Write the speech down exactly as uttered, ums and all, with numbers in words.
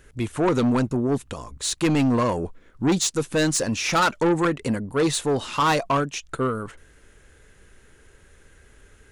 Before them went the wolf dog, skimming low, reached the fence and shot over it in a graceful, high-arched curve.